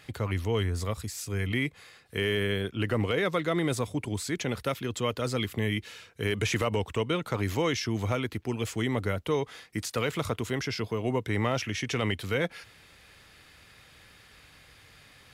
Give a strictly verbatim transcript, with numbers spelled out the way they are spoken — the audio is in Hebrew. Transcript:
קריבוי, אזרח ישראלי אה, לגמרי, אבל גם עם אזרחות רוסית, שנחטף לרצועת עזה לפני, אה, בשבעה באוקטובר. קריבוי, שהובהל לטיפול רפואי עם הגעתו, הצטרף לחטופים ששוחררו בפעימה השלישית של המתווה.